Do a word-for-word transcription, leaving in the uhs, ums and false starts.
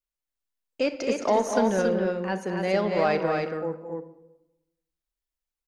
It is also known as a nail writer or